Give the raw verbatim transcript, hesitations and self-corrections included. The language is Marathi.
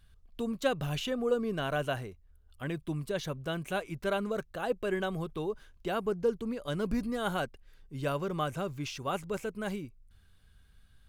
तुमच्या भाषेमुळं मी नाराज आहे आणि तुमच्या शब्दांचा इतरांवर काय परिणाम होतो त्याबद्दल तुम्ही अनभिज्ञ आहात यावर माझा विश्वास बसत नाही.